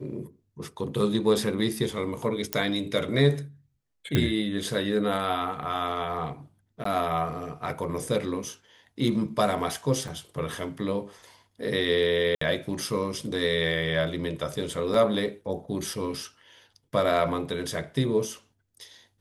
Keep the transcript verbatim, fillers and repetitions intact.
mm, pues con todo tipo de servicios, a lo mejor que está en internet, Sí, y les ayuden a, a- a- a conocerlos. Y para más cosas, por ejemplo, eh, hay cursos de alimentación saludable o cursos para mantenerse activos.